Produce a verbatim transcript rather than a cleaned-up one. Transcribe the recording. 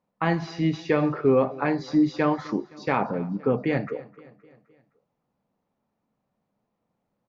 安息香科安息香属下的一个变种。